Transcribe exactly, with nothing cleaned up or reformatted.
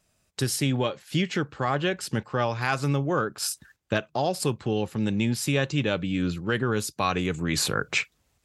to see what future projects McCrell has in the works that also pull from the new C I T W's rigorous body of research.